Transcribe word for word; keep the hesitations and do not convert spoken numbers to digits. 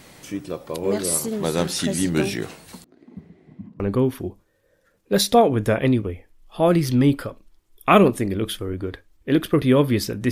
Ensuite, la parole Merci, à Madame Sylvie Mesure. I'm gonna go for. Let's start with that anyway. Harley's makeup. I don't think it looks very good. It looks pretty obvious that this